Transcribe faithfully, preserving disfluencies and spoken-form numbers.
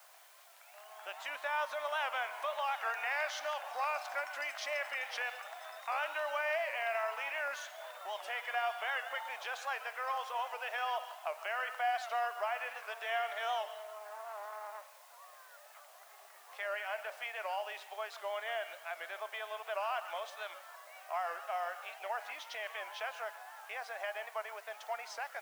The two thousand eleven Foot Locker National Cross Country Championship underway, and our leaders will take it out very quickly, just like the girls over the hill. A very fast start right into the downhill. Carrie undefeated, all these boys going in. I mean, it'll be a little bit odd. Most of them are, are Northeast champion Cheswick. He hasn't had anybody within twenty seconds.